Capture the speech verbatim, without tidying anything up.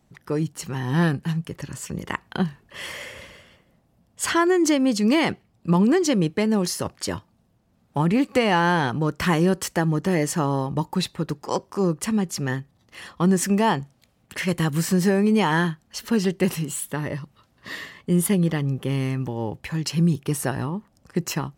거 있지만 함께 들었습니다. 사는 재미 중에 먹는 재미 빼놓을 수 없죠. 어릴 때야 뭐 다이어트다 뭐다 해서 먹고 싶어도 꾹꾹 참았지만 어느 순간 그게 다 무슨 소용이냐 싶어질 때도 있어요. 인생이라는 게 뭐 별 재미 있겠어요? 그렇죠?